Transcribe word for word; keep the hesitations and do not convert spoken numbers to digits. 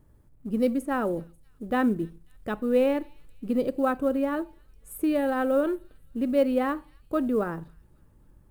Guinée-Bissau, Gambie, Cap-Vert, Guinée équatoriale, Sierra Leone, Liberia, Côte d'Ivoire.